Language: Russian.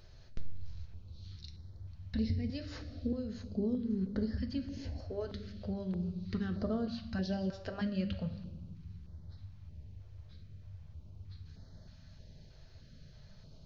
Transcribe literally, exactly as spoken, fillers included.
Приходи в хуй в голову, приходи в вход в голову, пробрось, пожалуйста, монетку.